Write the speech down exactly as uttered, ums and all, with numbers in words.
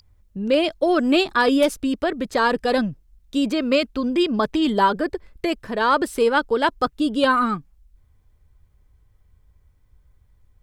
में होरनें आईऐस्सपी पर बिचार करङ की जे में तुं'दी मती लागत ते खराब सेवा कोला पक्की गेआ आं।